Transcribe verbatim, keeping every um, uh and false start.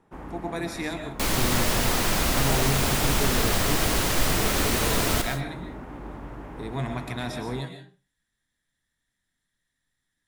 Un poco parecida porque estamos viendo un poquito de la carne, eh, bueno, más que nada cebolla.